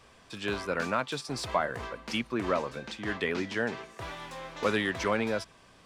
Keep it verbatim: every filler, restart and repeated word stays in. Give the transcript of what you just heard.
Messages that are not just inspiring, but deeply relevant to your daily journey. Whether you're joining us